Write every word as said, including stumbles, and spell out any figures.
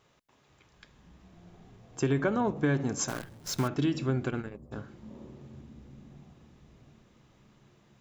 Телеканал «Пятница» смотреть в интернете.